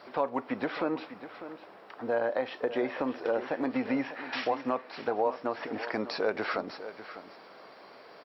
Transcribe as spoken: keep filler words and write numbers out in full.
thought would be different. The adjacent uh, segment disease was not, there was no significant uh, difference.